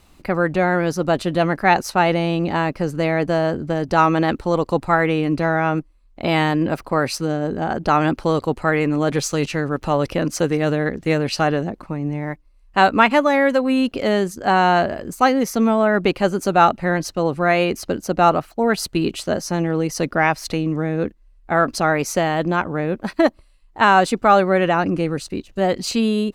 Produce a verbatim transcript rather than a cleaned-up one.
covered Durham. It was a bunch of Democrats fighting because uh, they're the, the dominant political party in Durham. And, of course, the uh, dominant political party in the legislature, Republicans. So the other the other side of that coin there. Uh, my headliner of the week is uh, slightly similar because it's about Parents' Bill of Rights, but it's about a floor speech that Senator Lisa Grafstein wrote, or I'm sorry, said, not wrote. uh, she probably wrote it out and gave her speech. But she